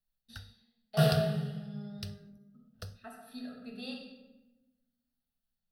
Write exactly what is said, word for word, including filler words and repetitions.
Ähm, hast du viel bewegt?